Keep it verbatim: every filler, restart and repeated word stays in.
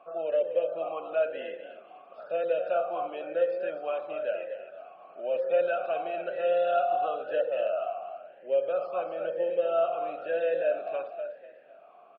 ربكم الذي خلقكم من نفس واحدة وخلق منها زوجها وبث منهما رجالا كثيرا